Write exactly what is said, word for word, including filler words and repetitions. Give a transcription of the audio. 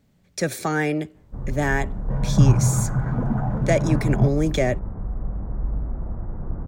to find that peace that you can only get